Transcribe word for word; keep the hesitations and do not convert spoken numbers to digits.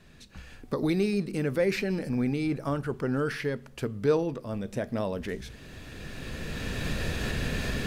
But we need innovation and we need entrepreneurship to build on the technologies.